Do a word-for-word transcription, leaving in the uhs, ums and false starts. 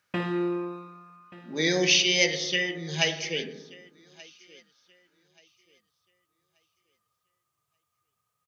We all shared a certain hatred.